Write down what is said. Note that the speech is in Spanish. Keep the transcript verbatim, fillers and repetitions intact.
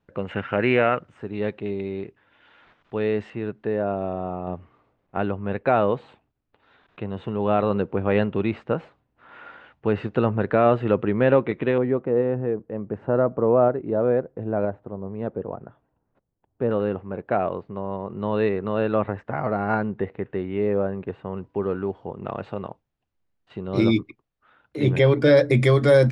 aconsejaría sería que puedes irte a, a los mercados, que no es un lugar donde pues vayan turistas. Puedes irte a los mercados y lo primero que creo yo que debes de empezar a probar y a ver es la gastronomía peruana. Pero de los mercados, no, no de, no de los restaurantes que te llevan, que son puro lujo. No, eso no. Sino de los... ¿Y, y Dime. qué otra, y qué otra